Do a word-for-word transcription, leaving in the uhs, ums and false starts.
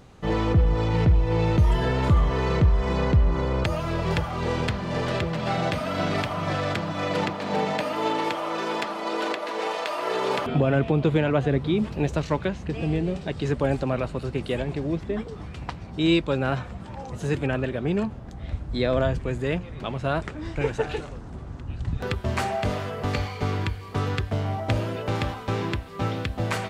Bueno, el punto final va a ser aquí, en estas rocas que están viendo. Aquí se pueden tomar las fotos que quieran, que gusten. Y pues nada, este es el final del camino. Y ahora después de, vamos a regresar.